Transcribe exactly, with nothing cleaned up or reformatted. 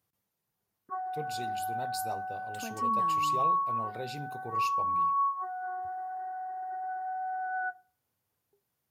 Tots ells donats d'alta a la Seguretat Social en el règim que correspongui.